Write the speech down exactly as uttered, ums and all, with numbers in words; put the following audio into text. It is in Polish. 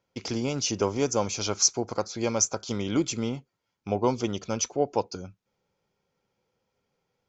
i klienci dowiedzą się, że współpracujemy z takimi ludźmi, mogą wyniknąć kłopoty.